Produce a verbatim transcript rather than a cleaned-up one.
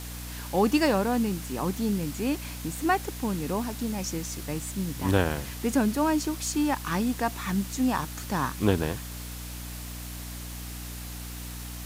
어디가 열었는지 어디 있는지 이 스마트폰으로 확인하실 수가 있습니다. 네. 근데 전종환 씨 혹시 아이가 밤중에 아프다. 네네.